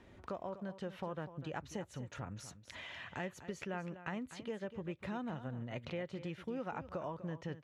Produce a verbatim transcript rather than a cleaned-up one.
Abgeordnete forderten die Absetzung Trumps. Als bislang einzige Republikanerin erklärte die frühere Abgeordnete